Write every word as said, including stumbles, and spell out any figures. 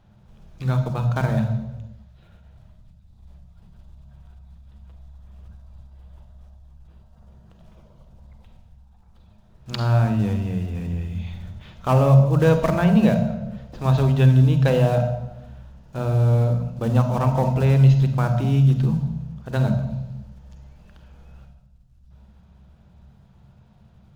Nggak kebakar ya? Ah iya iya iya iya. iya. Kalau udah pernah ini nggak? Semasa hujan gini kayak eh, banyak orang komplain listrik mati gitu. Ada nggak?